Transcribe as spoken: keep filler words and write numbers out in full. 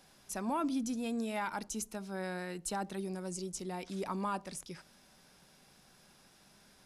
Само объединение артистов театра юного зрителя и аматорских